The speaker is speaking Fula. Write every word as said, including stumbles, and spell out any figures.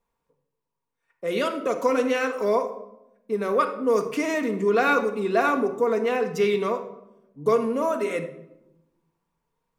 e yonta kolonyal o ina watno keeri njulaagu ɗi laamu kolonyal jeyno gonnoɗi e